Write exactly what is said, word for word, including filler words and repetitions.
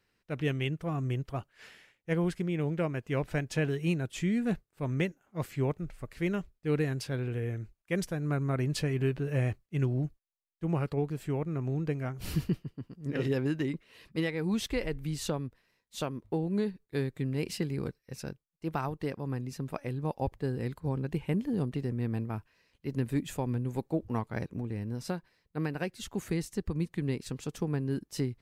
der bliver mindre og mindre. Jeg kan huske i min ungdom, at de opfandt tallet enogtyve for mænd og fjorten for kvinder. Det var det antal øh, genstande, man måtte indtage i løbet af en uge. Du må have drukket fjorten om ugen dengang. Jeg ved det ikke. Men jeg kan huske, at vi som, som unge øh, gymnasieelever, altså det var jo der, hvor man ligesom for alvor opdagede alkoholen, og det handlede jo om det der med, at man var lidt nervøs for, at man nu var god nok og alt muligt andet. Og så, når man rigtig skulle feste på mit gymnasium, så tog man ned til